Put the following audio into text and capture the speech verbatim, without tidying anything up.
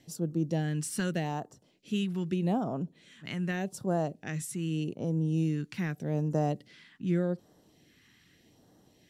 this would be done so that he will be known. And that's what I see in you, Catherine, that you're